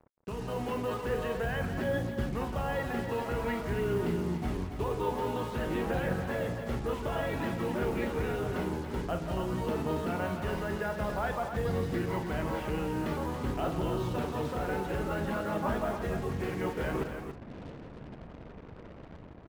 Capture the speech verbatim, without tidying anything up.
Todo mundo se diverte nos bailes do meu rincão. Todo mundo se diverte nos bailes do meu rincão. As moças vão saranjando, a jada vai batendo, firme o pé no chão. As moças vão saranjando, a jada vai batendo, firme o pé no chão.